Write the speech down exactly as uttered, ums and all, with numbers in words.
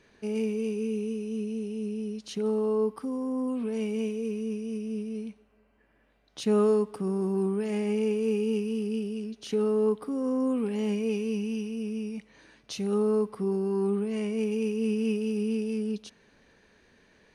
Chokure, chokure, chokure, chokure.